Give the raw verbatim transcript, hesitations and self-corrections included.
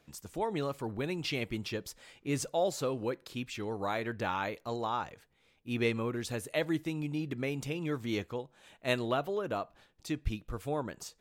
The formula for winning championships is also what keeps your ride or die alive. eBay Motors has everything you need to maintain your vehicle and level it up to peak performance.